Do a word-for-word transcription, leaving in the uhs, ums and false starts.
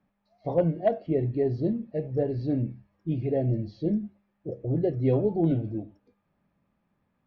Ffɣen akk yirgazen ad berzen igran-nsen uqbel ad d-yaweḍ unebdu.